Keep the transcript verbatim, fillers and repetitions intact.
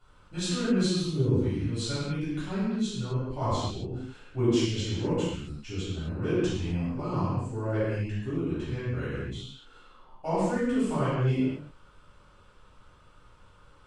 Mister and Missus Milvey have sent me the kindest note possible, which Mister Rochman just now read to me out loud, for I ain't good at handwritings, offering to find me